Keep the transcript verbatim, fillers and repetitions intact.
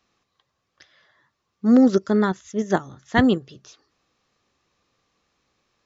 Музыка нас связала, самим петь.